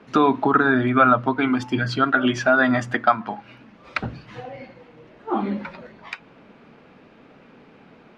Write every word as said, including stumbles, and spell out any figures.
Esto ocurre debido a la poca investigación realizada en este campo.